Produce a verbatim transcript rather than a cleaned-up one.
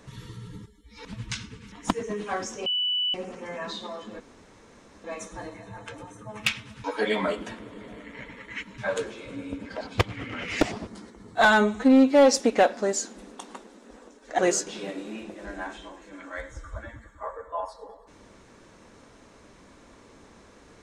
Susan Farstein, International Rights Clinic at Harvard Law School. Natalia Maite. Tyler G. Um, can you guys speak up, please? Please. G N E, International Human Rights Clinic, Harvard Law School.